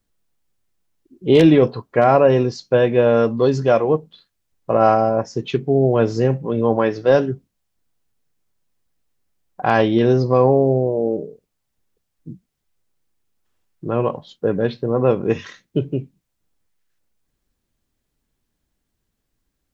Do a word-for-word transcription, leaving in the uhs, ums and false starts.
Ele e outro cara, eles pegam dois garotos pra ser tipo um exemplo, irmão mais velho. Aí eles vão. Não, não, Superbad tem nada a ver.